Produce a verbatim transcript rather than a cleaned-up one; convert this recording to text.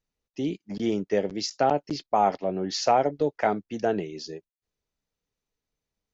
Tutti gli intervistati parlano il sardo campidanese.